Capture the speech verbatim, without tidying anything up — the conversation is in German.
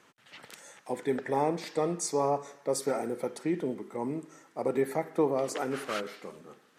Auf dem Plan stand zwar, dass wir eine Vertretung bekommen, aber de facto war es eine Freistunde.